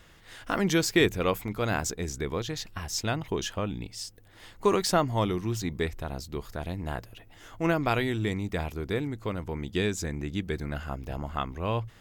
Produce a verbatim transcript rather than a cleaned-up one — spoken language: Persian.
همینجاست که اعتراف میکنه از ازدواجش اصلاً خوشحال نیست. کروکس هم حال و روزی بهتر از دختره نداره. اونم برای لنی درد و دل میکنه و میگه زندگی بدون همدم و همراه